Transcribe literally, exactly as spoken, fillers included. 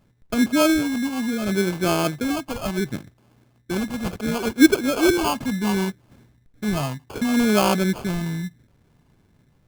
Employers will do a whole lot of little jobs. They look at everything. They look at the, you know, you, you, you have to be, you know, Tony Robinson,